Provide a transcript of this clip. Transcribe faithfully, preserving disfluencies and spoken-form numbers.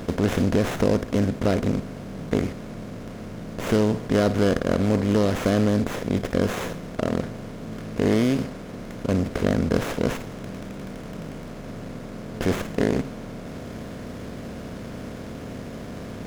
operation gets stored in the plugin page. So we have the uh, modular assignments. It has uh, three. Let me claim this first. Just three.